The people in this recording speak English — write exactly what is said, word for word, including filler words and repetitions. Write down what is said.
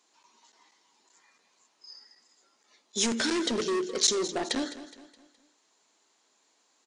You can't believe it knows better.